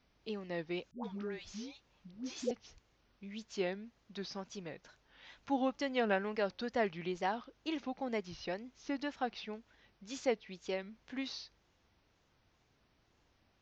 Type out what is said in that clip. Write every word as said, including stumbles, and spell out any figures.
Et on avait en bleu ici dix-sept huitièmes de centimètre. Pour obtenir la longueur totale du lézard, il faut qu'on additionne ces deux fractions, dix-sept huitièmes plus